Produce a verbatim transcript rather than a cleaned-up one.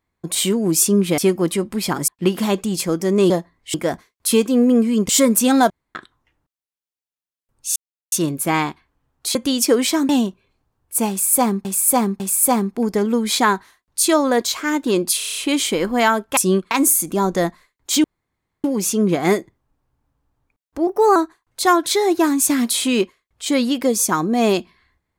植物星人，结果就不小心离开地球的那个一个决定命运的瞬间了吧。现在这地球上内在散散散步的路上，救了差点缺水会要干死掉的植物星人。不过照这样下去，这一个小妹